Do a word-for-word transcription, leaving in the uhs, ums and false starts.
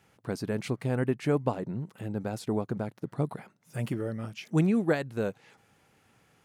presidential candidate Joe Biden. And Ambassador, welcome back to the program. Thank you very much. When you read the